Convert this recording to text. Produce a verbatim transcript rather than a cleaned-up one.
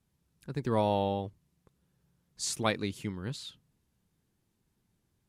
I think they're all slightly humorous.